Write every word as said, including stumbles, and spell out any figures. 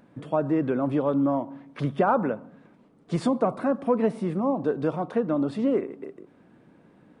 trois D de l'environnement cliquable qui sont en train progressivement de, de rentrer dans nos sujets.